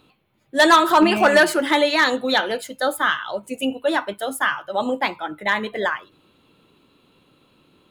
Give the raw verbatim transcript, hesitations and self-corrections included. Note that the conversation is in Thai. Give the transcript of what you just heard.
แล้วน้องเขามีคนเลือกชุดให้หรือยังกูอยากเลือกชุดเจ้าสาวจริงๆกูก็อยากเป็นเจ้าสาวแต่ว่ามึงแต่งก่อนก็ได้ไม่เป็นไร